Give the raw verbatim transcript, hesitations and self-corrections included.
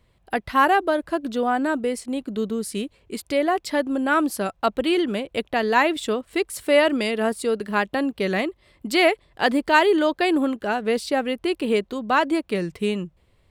अठारह वर्षक जोआना बेसनिक दुदुशी, स्टेला छद्मनामसँ अप्रिलमे एकटा लाइव शो फ़िक्स फ़ेयरमे रहस्योद्घाटन कयलनि जे अधिकारीलोकनि हुनका वेश्यावृत्तिक हेतु बाध्य कयलथिन।